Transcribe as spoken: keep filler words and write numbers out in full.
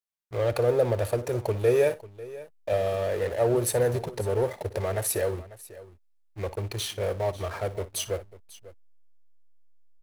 وانا كمان لما دخلت الكليه، آه يعني اول سنه دي كنت بروح، كنت مع نفسي قوي، ما كنتش بقعد مع حد، ما كنتش بقعد.